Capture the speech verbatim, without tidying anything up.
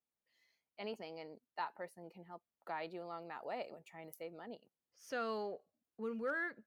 anything. And that person can help guide you along that way when trying to save money. So when we're